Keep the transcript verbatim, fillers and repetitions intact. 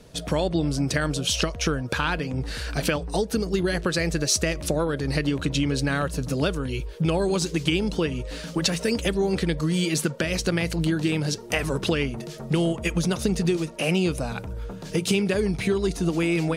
Problems in terms of structure and padding, I felt ultimately represented a step forward in Hideo Kojima's narrative delivery, nor was it the gameplay, which I think everyone can agree is the best a Metal Gear game has ever played. No, it was nothing to do with any of that. It came down purely to the way in which